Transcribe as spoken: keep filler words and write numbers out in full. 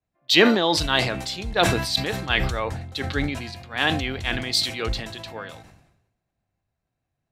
Jim Mills and I have teamed up with Smith Micro to bring you these brand new Anime Studio ten tutorials.